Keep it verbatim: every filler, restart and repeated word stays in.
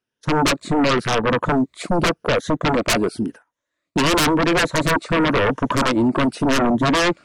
선박 침몰 사고로 큰 충격과 슬픔에 빠졌습니다. 이번 안보리가 사상 처음으로 북한의 인권 침해 문제를